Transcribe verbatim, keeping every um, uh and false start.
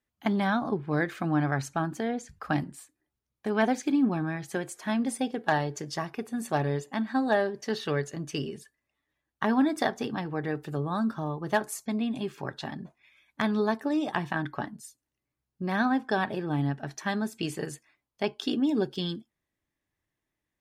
And now a word from one of our sponsors, Quince. The weather's getting warmer, so it's time to say goodbye to jackets and sweaters and hello to shorts and tees. I wanted to update my wardrobe for the long haul without spending a fortune, and luckily I found Quince. Now I've got a lineup of timeless pieces that keep me looking